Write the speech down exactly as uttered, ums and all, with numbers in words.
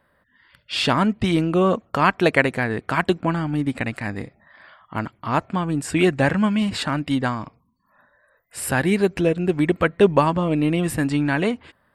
சாந்தி எங்கோ காட்டில் கிடைக்காது, காட்டுக்கு போனால் அமைதி கிடைக்காது. ஆனால் ஆத்மாவின் சுய தர்மமே சாந்தி தான். சரீரத்திலிருந்து விடுபட்டு பாபாவை நினைவு செஞ்சிங்கனாலே